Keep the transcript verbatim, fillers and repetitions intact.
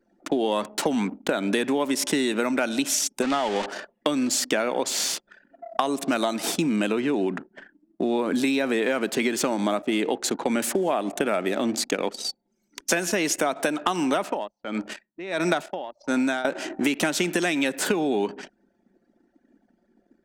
på tomten. Det är då vi skriver de där listorna och önskar oss allt mellan himmel och jord. Och lever i övertygelse om att vi också kommer få allt det där vi önskar oss. Sen sägs det att den andra fasen, det är den där fasen när vi kanske inte längre tror